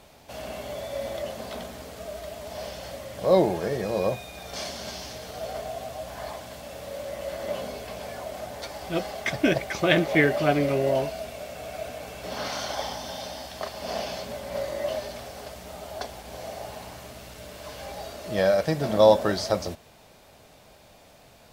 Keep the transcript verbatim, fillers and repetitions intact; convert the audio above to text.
Oh, hey, hello. Yep, Clannfear climbing the wall. Yeah, I think the developers had some